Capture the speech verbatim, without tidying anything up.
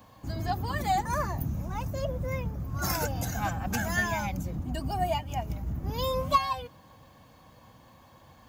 Zoom phone है। हां अभी तो भैया हैंडसम दुगो भैया भी आ गया।